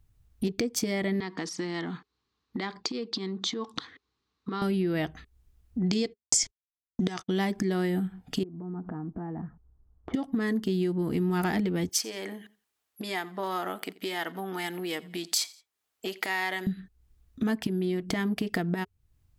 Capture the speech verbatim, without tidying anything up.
Ite cere nakasero dok tye i kin cuk ma oywek dit dok lac loyo ki i boma Kampala. Cuk man kiyubo i mwaka alip acel mia aboro ki pyera abongwen wiye abic i kare ma kimiyo tam ki kabaka.